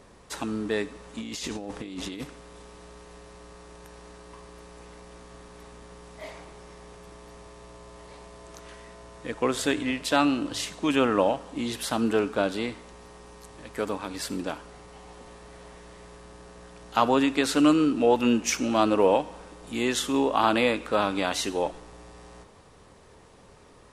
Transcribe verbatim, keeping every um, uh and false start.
삼백이십오 페이지. 골로새 일 장 십구 절로 이십삼 절까지 교독하겠습니다. 아버지께서는 모든 충만으로 예수 안에 거하게 하시고